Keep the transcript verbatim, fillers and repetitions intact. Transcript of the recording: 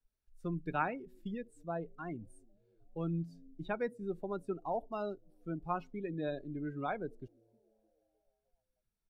zum drei vier zwei eins. Und ich habe jetzt diese Formation auch mal für ein paar Spiele in der in Division Rivals gespielt.